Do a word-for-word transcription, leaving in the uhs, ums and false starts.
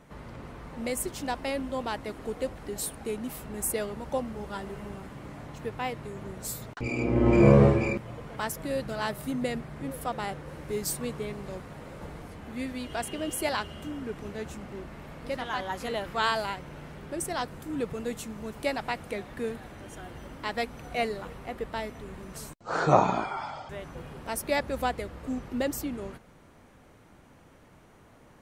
Mais si tu n'as pas un homme à tes côtés pour te soutenir financièrement comme moralement, tu ne peux pas être heureuse. Parce que dans la vie même, une femme a besoin d'un homme. Oui, oui, parce que même si elle a tout le bonheur du monde, qu'elle n'a pas l'argent, voilà. Même si elle a tout le bonheur du monde, qu'elle n'a pas quelqu'un avec elle, là, elle ne peut pas être heureuse. Parce qu'elle peut voir des couples, même si non.